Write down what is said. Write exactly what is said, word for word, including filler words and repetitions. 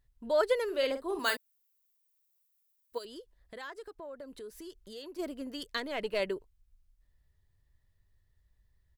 భోజనం వేళకు మ పోయి రాజకపోవటం చూసి ఏం జరిగింది అని అడిగాడు.